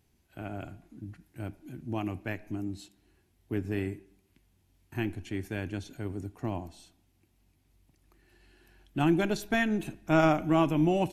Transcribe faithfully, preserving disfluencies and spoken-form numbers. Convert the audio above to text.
uh, uh, one of Beckmann's with the handkerchief there just over the cross. Now I'm going to spend uh, rather more